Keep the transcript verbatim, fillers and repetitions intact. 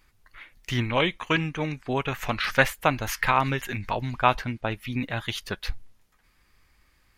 Die Neugründung wurde von Schwestern des Karmels in Baumgarten bei Wien errichtet.